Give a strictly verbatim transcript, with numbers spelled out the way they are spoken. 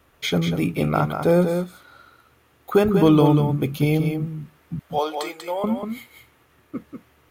The inactive Quinbolone became Boldenone.